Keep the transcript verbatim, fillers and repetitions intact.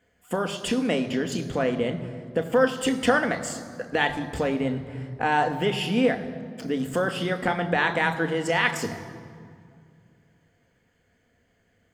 First two majors he played in, the first two tournaments that he played in uh, this year, the first year coming back after his accident.